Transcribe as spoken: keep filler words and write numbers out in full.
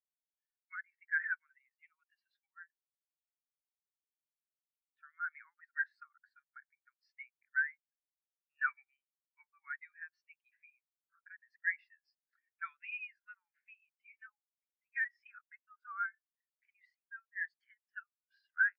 Why do you think I have one of these? Do you know what this is for? To remind me, always wear socks so my feet don't stink, right? No. Although I do have stinky feet. Oh, goodness gracious. No, these little feet, do you know, do you guys see how big those are? Can you see though? There's ten toes, right?